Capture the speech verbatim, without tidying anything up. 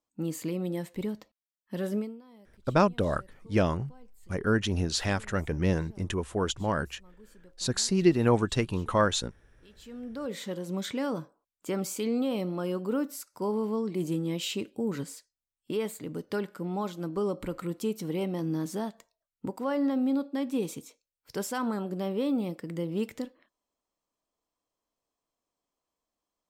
несли меня вперед, разминая... About dark, Young, by urging his half-drunken men into a forced march, succeeded in overtaking Carson. И чем дольше размышляла, тем сильнее мою грудь сковывал леденящий ужас. Если бы только можно было прокрутить время назад, буквально минут на десять, в то самое мгновение, когда Виктор